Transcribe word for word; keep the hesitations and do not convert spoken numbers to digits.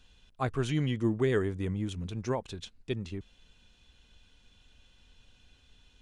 I presume you grew weary of the amusement and dropped it, didn't you?